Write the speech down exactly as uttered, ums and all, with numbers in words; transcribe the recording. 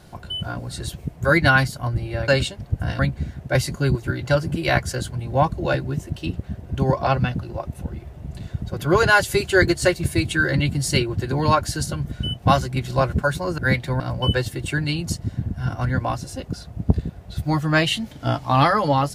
uh, which is very nice on the uh, station. Uh, basically, with your intelligent key access, when you walk away with the key, the door will automatically lock for you. So it's a really nice feature, a good safety feature, and you can see with the door lock system, Mazda gives you a lot of personalization on what best fits your needs uh, on your Mazda six. So for more information uh, on our own Mazda,